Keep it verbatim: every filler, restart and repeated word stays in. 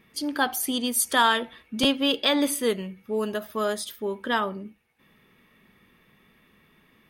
Federation Cup Series star Davey Ellison won the first four crown.